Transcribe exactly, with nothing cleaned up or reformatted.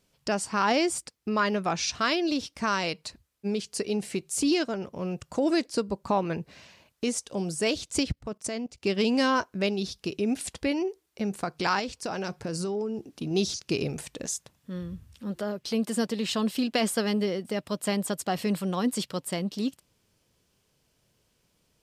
Das heißt, meine Wahrscheinlichkeit, mich zu infizieren und Covid zu bekommen, ist um sechzig Prozent geringer, wenn ich geimpft bin, im Vergleich zu einer Person, die nicht geimpft ist. Hm. Und da klingt es natürlich schon viel besser, wenn de, der Prozentsatz bei fünfundneunzig Prozent liegt.